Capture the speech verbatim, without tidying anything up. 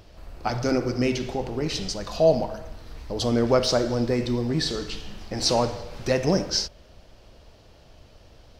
I've done it with major corporations like Hallmark. I was on their website one day doing research and saw dead links.